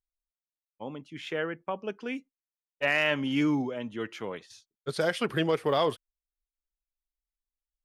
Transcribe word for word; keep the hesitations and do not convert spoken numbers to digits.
The moment you share it publicly, damn you and your choice. That's actually pretty much what I was